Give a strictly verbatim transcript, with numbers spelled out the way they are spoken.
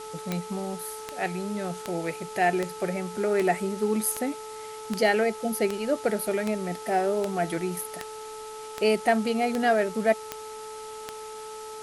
los mismos aliños o vegetales. Por ejemplo, el ají dulce ya lo he conseguido, pero solo en el mercado mayorista. Eh, también hay una verdura